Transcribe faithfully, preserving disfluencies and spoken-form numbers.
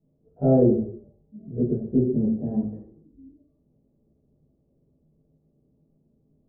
eyes with a fish in a tank.